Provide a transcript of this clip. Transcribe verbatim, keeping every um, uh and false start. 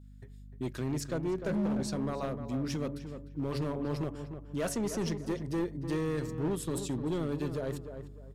je klinická dieta, ktorá by sa mala využívať možno, možno, ja si myslím, že kde, kde, kde v budúcnosti budeme vedieť aj v